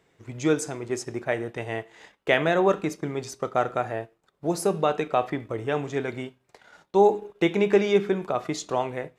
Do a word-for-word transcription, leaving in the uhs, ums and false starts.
Visuals हमें जैसे दिखाई देते हैं, कैमरा वर्क इस फिल्म में जिस प्रकार का है, वो सब बातें काफ़ी बढ़िया मुझे लगी। तो टेक्निकली ये फिल्म काफ़ी स्ट्रॉन्ग है,